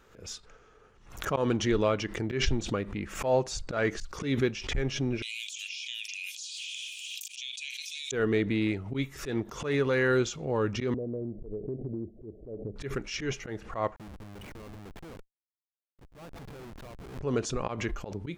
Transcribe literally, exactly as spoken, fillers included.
Yes. Common geologic conditions might be faults, dikes, cleavage, tension. There may be weak, thin clay layers or geomembranes that are introduced with different shear strength properties in the surrounding material. Implements an object called a weak